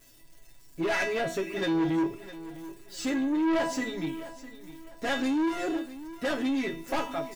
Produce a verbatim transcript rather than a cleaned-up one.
يعني يصل إلى المليون. سلمية سلمية، تغيير تغيير فقط.